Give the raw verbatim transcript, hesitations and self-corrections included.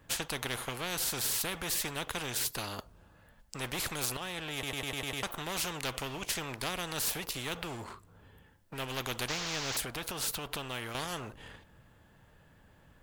Нашите грехове с себе си на кръста. Не бихме знаели как можем да получим дара на Светия Дух, но благодарение на свидетелството на Йоанн